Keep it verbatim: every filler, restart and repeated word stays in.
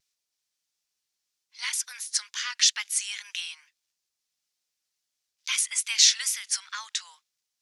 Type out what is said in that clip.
Lass uns zum Park spazieren gehen. Das ist der Schlüssel zum Auto.